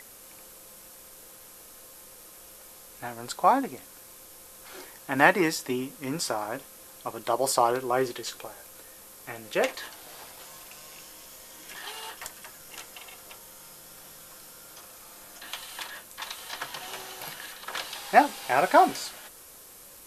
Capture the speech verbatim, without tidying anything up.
Now it runs quiet again. And that is the inside of a double-sided Laserdisc player. And eject. Now, out it comes.